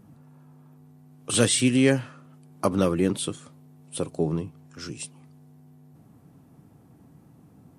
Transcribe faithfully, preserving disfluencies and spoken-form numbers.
Засилье обновленцев церковной жизни.